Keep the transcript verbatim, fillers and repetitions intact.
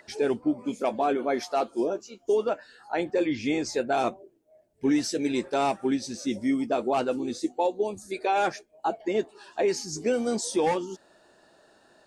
Ministério Público do Trabalho vai estar atuante e toda a inteligência da Polícia Militar, Polícia Civil e da Guarda Municipal vão ficar atentos a esses gananciosos